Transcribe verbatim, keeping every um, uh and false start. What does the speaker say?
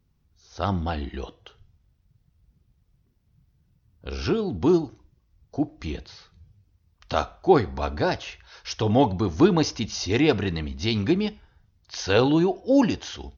Самолет. Жил-был купец. Такой богач, что мог бы вымостить серебряными деньгами целую улицу.